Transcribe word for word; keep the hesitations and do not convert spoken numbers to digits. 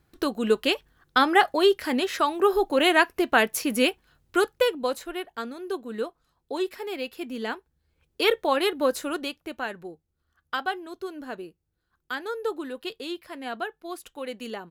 মুহূর্তগুলোকে আমরা ওইখানে সংগ্রহ করে রাখতে পারছি যে প্রত্যেক বছরের আনন্দগুলো ওইখানে রেখে দিলাম এর পরের বছরও দেখতে পারবো আবার নতুনভাবে, আনন্দগুলোকে এইখানে আবার পোস্ট করে দিলাম।